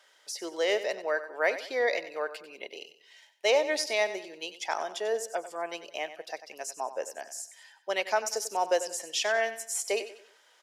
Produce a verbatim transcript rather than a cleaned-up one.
who live and work right here in your community. They understand the unique challenges of running and protecting a small business. When it comes to small business insurance, state